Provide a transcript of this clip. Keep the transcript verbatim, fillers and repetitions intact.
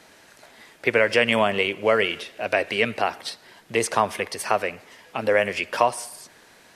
People are genuinely worried about the impact this conflict is having on their energy costs